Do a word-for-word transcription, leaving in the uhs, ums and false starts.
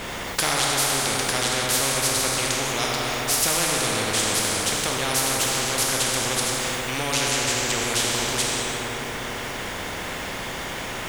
Każdy student, każdy absolwent z ostatnich dwóch lat z całego Dolnego Śląska, czy to miasto, czy to Wrocław, czy to Wrocław, może wziąć udział w naszym konkursie.